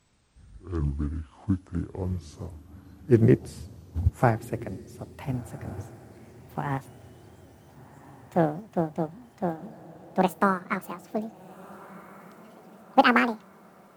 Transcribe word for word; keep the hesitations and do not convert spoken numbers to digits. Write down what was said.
and very quickly also. It needs five seconds or ten seconds for us to to to to, to restore ourselves fully with our body.